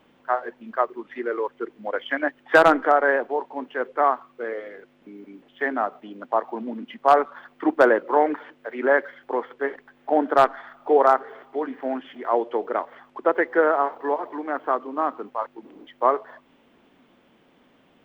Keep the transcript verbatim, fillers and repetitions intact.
care din cadrul zilelor Târgu Mureșene, seara în care vor concerta pe scena din Parcul Municipal trupele Bronx, Relax, Prospect, Contrax, Corax, Polifon și Autograf. Cu toate că a plouat, lumea s-a adunat în Parcul Municipal